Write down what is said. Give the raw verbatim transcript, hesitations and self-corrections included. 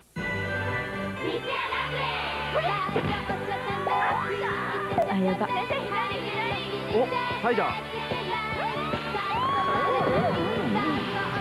あ、やば。お、サイダー。